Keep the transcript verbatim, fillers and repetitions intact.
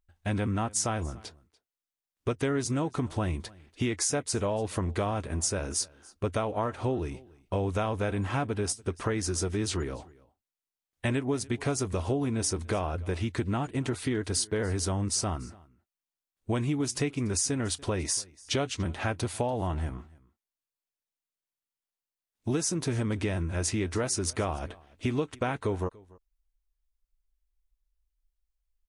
and am not silent. But there is no complaint, he accepts it all from God and says, But thou art holy, O thou that inhabitest the praises of Israel. And it was because of the holiness of God that he could not interfere to spare his own Son. When he was taking the sinner's place, judgment had to fall on him. Listen to him again as he addresses God. He looked back over